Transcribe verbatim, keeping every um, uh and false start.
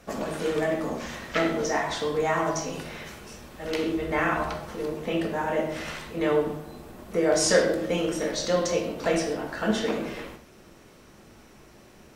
more theoretical than it was actual reality. I mean, even now, when we think about it, you know, there are certain things that are still taking place within our country